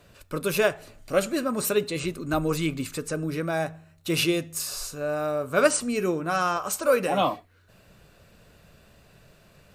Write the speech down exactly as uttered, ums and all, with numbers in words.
Protože proč bychom museli těžit na mořích, když přece můžeme těžit ve vesmíru, na asteroidech? Ano.